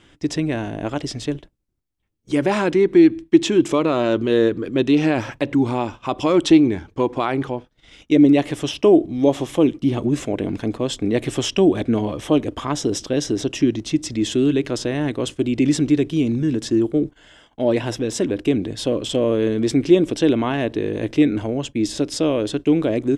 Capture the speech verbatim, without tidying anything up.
Det tænker jeg er ret essentielt. Ja, hvad har det be- betydet for dig med, med det her, at du har, har prøvet tingene på, på egen krop? Jamen, jeg kan forstå, hvorfor folk de har udfordringer omkring kosten. Jeg kan forstå, at når folk er presset og stresset, så tyrer de tit til de søde, lækre sager, ikke også? Fordi det er ligesom det, der giver en midlertidig ro. Og jeg har selv været gennem det. Så, så øh, hvis en klient fortæller mig, at, øh, at klienten har overspist, så, så, så dunker jeg ikke